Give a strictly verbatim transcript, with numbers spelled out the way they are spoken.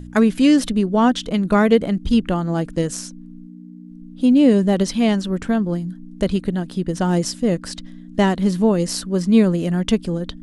I refused to be watched and guarded and peeped on like this. He knew that his hands were trembling, that he could not keep his eyes fixed, that his voice was nearly inarticulate.